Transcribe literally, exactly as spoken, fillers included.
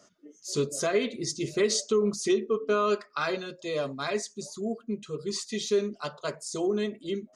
Zurzeit ist die Festung Silberberg eine der meistbesuchten touristischen Attraktionen im